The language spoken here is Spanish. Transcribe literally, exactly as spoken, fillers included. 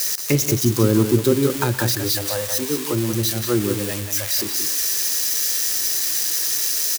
Este tipo de locutorio ha casi desaparecido con el desarrollo de la infraestructura.